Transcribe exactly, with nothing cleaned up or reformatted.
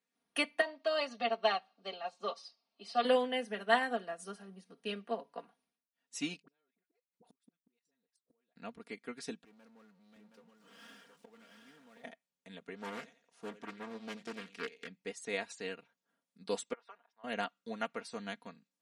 ¿qué tanto es verdad de las dos? ¿Y solo una es verdad o las dos al mismo tiempo o cómo? Sí, ¿no? Porque creo que es el primer momento, o bueno, en mi memoria, en la primera, fue el primer momento en el que empecé a ser dos personas, ¿no? Era una persona con